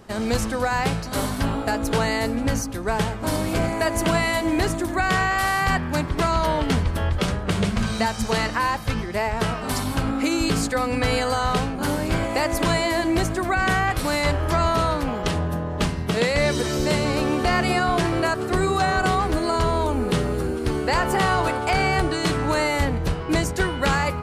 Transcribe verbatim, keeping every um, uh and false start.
And Mister Right, uh-huh. That's when Mister Right, oh, yeah. That's when Mister Right went wrong. That's when I figured out uh-huh. He'd strung me along. Oh, yeah. That's when Mister Right went wrong. Everything that he owned I threw out on the lawn. That's how it ended when Mister Right